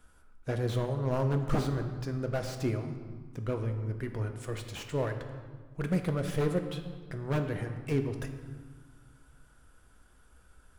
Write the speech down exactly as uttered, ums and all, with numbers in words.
that his own long imprisonment in the Bastille, the building the people had first destroyed, would make him a favorite and render him able to